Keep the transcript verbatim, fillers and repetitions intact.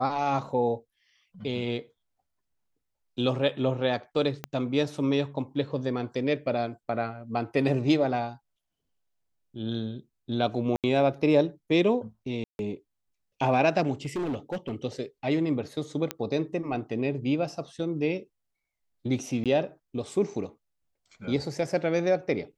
bajo. Eh, los, re, los reactores también son medios complejos de mantener para, para mantener viva la, la, la comunidad bacterial, pero eh, abarata muchísimo los costos. Entonces hay una inversión súper potente en mantener viva esa opción de lixiviar los sulfuros. Claro. Y eso se hace a través de bacterias.